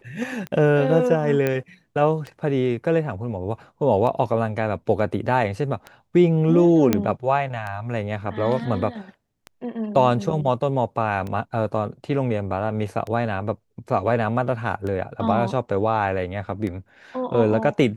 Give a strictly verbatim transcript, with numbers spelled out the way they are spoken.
เออเเข้าใจเลออยแล้วพอดีก็เลยถามคุณหมอว่าคุณหมอว่าออกกำลังกายแบบปกติได้อย่างเช่นแบบวิ่งอืลู่หรือแบบมว่ายน้ำอะไรเงี้ยคอ่รับแล้วก็เหมือนแบบาอืมอืมตอนอืมช่วงมต้นมปลายมาเออตอนที่โรงเรียนบาสอะมีสระว่ายน้ำแบบสระว่ายน้ำมาตรฐานเลยอะแล้วอ๋อบาสก็ชอบไปว่ายอะไรเงี้ยครับบิมเอออ๋ออ๋ออ๋อ แล้วก็ติด